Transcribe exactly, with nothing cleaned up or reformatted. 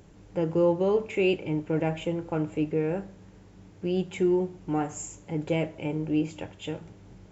the global trade and production configure we too must adapt and restructure